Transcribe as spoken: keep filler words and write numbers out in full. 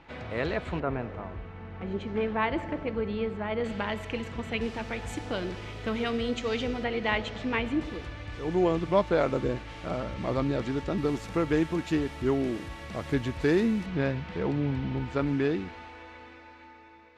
Ela é fundamental. A gente vê várias categorias, várias bases que eles conseguem estar participando. Então, realmente, hoje é a modalidade que mais inclui. Eu não ando pra perna, né? Mas a minha vida está andando super bem porque eu acreditei, né? Eu não, não desanimei.